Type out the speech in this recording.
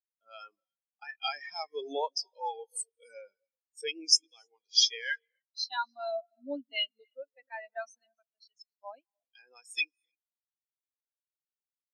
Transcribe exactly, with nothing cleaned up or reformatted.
Um, I, I have a lot of uh, things that I want to share. Și am uh, multe lucruri pe care vreau să le împărtășesc cu voi. And I think